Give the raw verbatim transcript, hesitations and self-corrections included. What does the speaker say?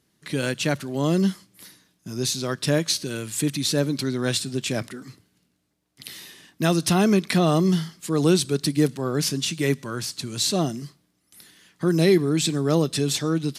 Uh, chapter one. Uh, this is our text of fifty-seven through the rest of the chapter. Now the time had come for Elizabeth to give birth, and she gave birth to a son. Her neighbors and her relatives heard that